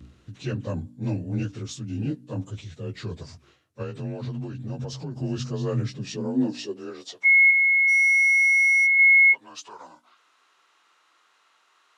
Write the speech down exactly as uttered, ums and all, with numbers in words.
кем там, ну, у некоторых судей нет там каких-то отчетов, поэтому может быть. Но поскольку вы сказали, что все равно все движется в одну сторону,